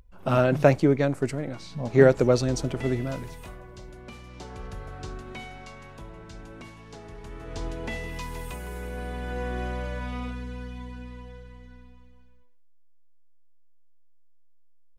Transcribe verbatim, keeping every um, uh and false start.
Uh, and thank you again for joining us well, here thanks. at the Wesleyan Center for the Humanities.